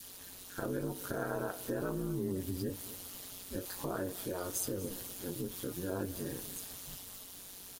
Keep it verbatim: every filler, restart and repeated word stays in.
Habe Rukara yaramwibye, yatwaye fiancé we, ni gutyo byagenze.